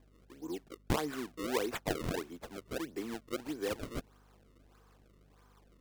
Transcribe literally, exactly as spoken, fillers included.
O grupo ajudou a expor o ritmo por bem ou por diversos